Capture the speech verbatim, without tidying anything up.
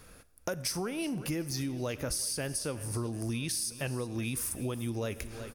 a dream gives you like a sense of release and relief when you like